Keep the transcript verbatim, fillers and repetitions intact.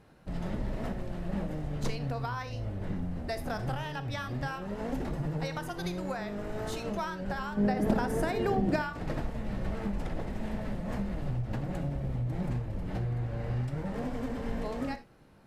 cento, vai. Destra tre la pianta. Hai abbassato di due. cinquanta, destra sei lunga. Ok.